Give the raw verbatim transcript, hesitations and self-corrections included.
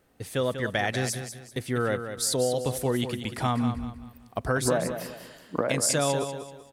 fill up your badges if you're a soul before you could become a person. Right. Right. And so